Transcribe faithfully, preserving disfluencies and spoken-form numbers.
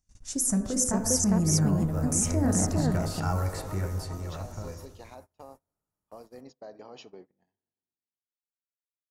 She simply stopped swinging a million and stared at him. که حتی حاضر نیست بدیهاشو ببینه.